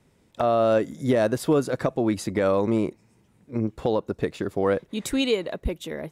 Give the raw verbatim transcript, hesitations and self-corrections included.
Uh, yeah, this was a couple weeks ago. Let me pull up the picture for it. You tweeted a picture.